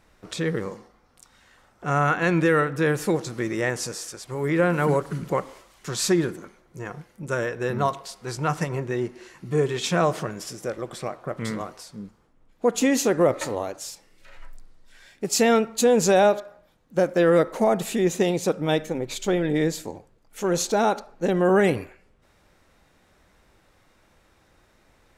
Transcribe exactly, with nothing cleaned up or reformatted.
material. Uh, and they're, they're thought to be the ancestors, but we don't know what, what preceded them. You know, they, they're mm. not, there's nothing in the birded shell, for instance, that looks like graptolites. Mm. Mm. What use are graptolites? It sound, turns out that there are quite a few things that make them extremely useful. For a start, they're marine.